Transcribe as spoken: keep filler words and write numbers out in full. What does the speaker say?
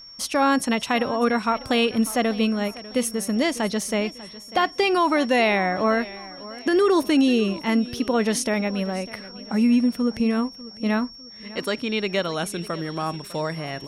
restaurants and I try to order hot plate, instead of being like this, this, and this, I just say, that thing over there, or the noodle thingy. And people are just staring at me like, are you even Filipino? You know? It's like you need to get a lesson from your mom beforehand.